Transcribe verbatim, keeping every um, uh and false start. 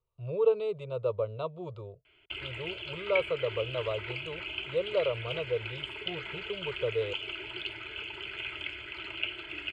ಮೂರನೇ ದಿನದ ಬಣ್ಣ ಬೂದು. ಇದು ಉಲ್ಲಾಸದ ಬಣ್ಣವಾಗಿದ್ದು ಎಲ್ಲರ ಮನದಲ್ಲಿ ಸ್ಫೂರ್ತಿ ತುಂಬುತ್ತದೆ.